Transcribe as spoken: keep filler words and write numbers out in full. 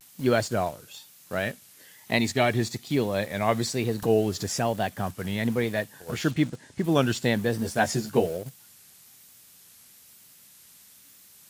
U S dollars, right? And he's got his tequila, and obviously his goal is to sell that company. Anybody that, I'm sure people people understand business, that's his goal.